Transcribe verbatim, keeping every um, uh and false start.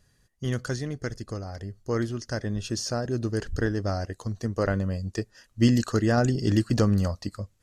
In occasioni particolari può risultare necessario dover prelevare contemporaneamente villi coriali e liquido amniotico.